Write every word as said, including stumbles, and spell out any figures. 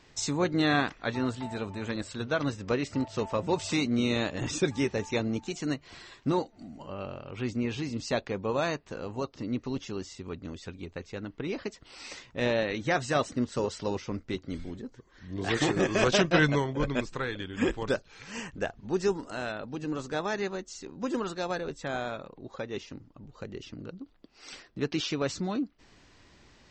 Сегодня один из лидеров движения «Солидарность» Борис Немцов, а вовсе не Сергей и Татьяна Никитины. Ну, жизнь и жизнь, всякое бывает. Вот не получилось сегодня у Сергея и Татьяны приехать. Я взял с Немцова слово, что он петь не будет. Ну зачем, зачем перед Новым годом настроение людям портить? Да, да. Будем, будем разговаривать, будем разговаривать о уходящем, об уходящем году. две тысячи восьмой.